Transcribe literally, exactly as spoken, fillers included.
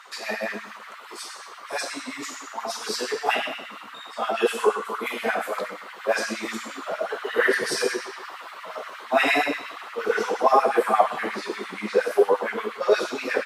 And it has to be used on a specific land. It's not just for, for any kind of fighting. It has to be used uh, very specific uh, land, but there's a lot of different opportunities that we can use that for. And because we have